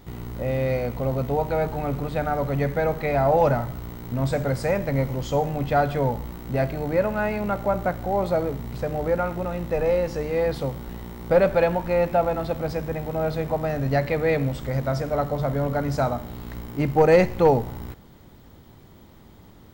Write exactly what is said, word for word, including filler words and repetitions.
eh, con lo que tuvo que ver con el crucianado, que yo espero que ahora no se presenten, que cruzó un muchacho de aquí. Hubieron ahí unas cuantas cosas, se movieron algunos intereses y eso, pero esperemos que esta vez no se presente ninguno de esos inconvenientes, ya que vemos que se está haciendo la cosa bien organizada. Y por esto